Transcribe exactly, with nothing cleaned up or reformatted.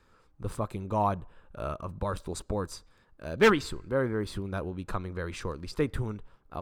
the fucking god uh, of Barstool Sports uh, very soon. Very, very soon. That will be coming very shortly. Stay tuned.